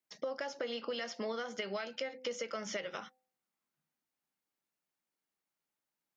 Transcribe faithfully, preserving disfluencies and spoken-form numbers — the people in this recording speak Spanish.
Pocas películas mudas de Walker que se conserva.